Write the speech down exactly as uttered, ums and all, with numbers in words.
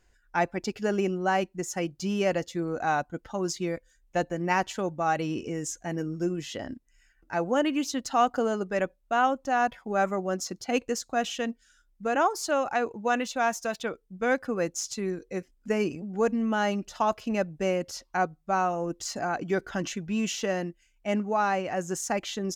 I particularly like this idea that you uh, propose here, that the natural body is an illusion. I wanted you to talk a little bit about that, whoever wants to take this question. But also, I wanted to ask Doctor Berkowitz to, if they wouldn't mind talking a bit about uh, your contribution and why, as the sections